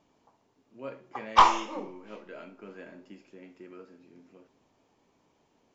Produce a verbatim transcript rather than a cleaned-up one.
what can I do to help the uncles and aunties clearing tables and sweeping floors